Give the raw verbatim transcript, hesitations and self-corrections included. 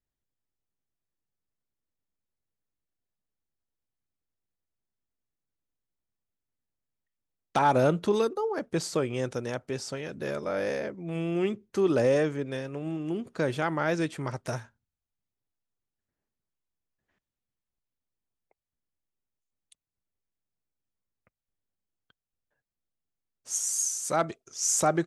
Tarântula não é peçonhenta, né? A peçonha dela é muito leve, né? Nun- Nunca, jamais vai te matar. Sabe, sabe